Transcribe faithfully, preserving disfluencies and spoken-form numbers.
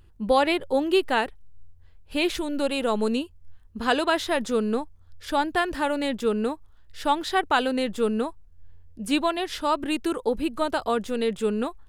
বরের অঙ্গীকার, হে সুন্দরী রমণী, ভালোবাসার জন্য, সন্তান ধারণের জন্য, সংসার পালনের জন্য, জীবনের সব ঋতুর অভিজ্ঞতা অর্জনের জন্য।